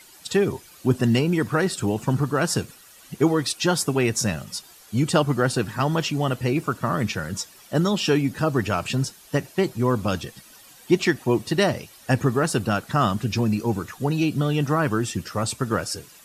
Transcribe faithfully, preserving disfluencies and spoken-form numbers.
too, with the Name Your Price tool from Progressive. It works just the way it sounds. You tell Progressive how much you want to pay for car insurance, and they'll show you coverage options that fit your budget. Get your quote today at Progressive dot com to join the over twenty-eight million drivers who trust Progressive.